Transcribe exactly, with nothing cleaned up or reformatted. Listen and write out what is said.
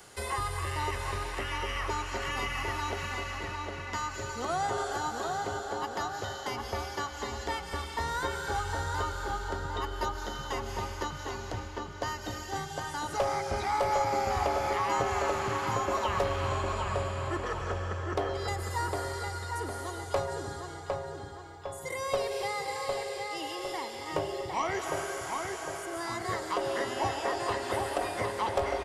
Suara